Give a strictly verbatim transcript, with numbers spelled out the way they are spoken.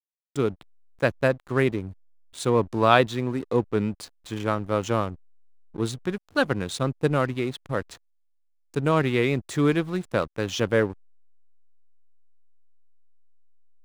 understood that that grating, so obligingly opened to Jean Valjean, was a bit of cleverness on Thénardier's part. Thénardier intuitively felt that Javert